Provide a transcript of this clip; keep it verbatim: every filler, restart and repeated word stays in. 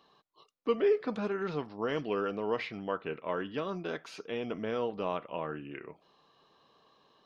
The main competitors of Rambler in the Russian market are Yandex and Mail dot R U.